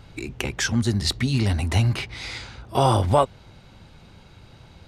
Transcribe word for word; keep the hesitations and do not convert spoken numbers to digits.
Ik kijk soms in de spiegel en ik denk... Oh, wat...